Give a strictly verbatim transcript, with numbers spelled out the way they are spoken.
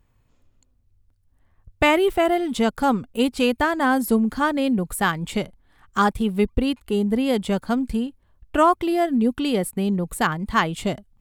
Peripheral જખમ એ ચેતાના ઝુમખાને નુકસાન છે, આથી વિપરીત કેન્દ્રીય જખમથી ટ્રોક્લિયર ન્યુક્લિયસને નુકસાન થાય છે.